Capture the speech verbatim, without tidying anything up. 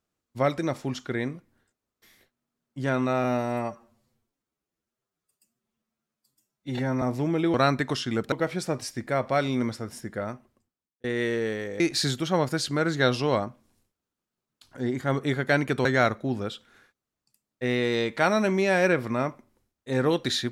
βάλτε ένα full screen για να για να δούμε λίγο rant είκοσι λεπτά. Κάποια στατιστικά, πάλι είναι με στατιστικά. Ε, συζητούσαμε αυτές τις μέρες για ζώα. Ε, είχα, είχα κάνει και το για αρκούδες. Ε, κάνανε μία έρευνα, ερώτηση